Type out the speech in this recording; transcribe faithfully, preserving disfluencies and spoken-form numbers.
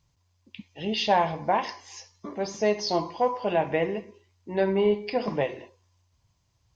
Richard Bartz possède son propre label nommé Curbel.